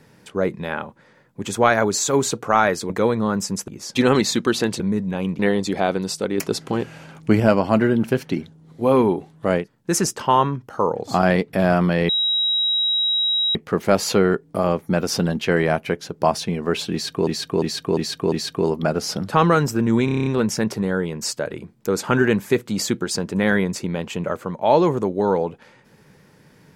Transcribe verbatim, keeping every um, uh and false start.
right now, which is why I was so surprised when going on since the... Do you know how many super sensitive mid-nineties you have in the study at this point? We have one hundred fifty. Whoa. Right. This is Tom Perls. I am a professor of medicine and geriatrics at Boston University School, School, School, School, School of Medicine. Tom runs the New England Centenarian Study. Those one hundred fifty super centenarians he mentioned are from all over the world.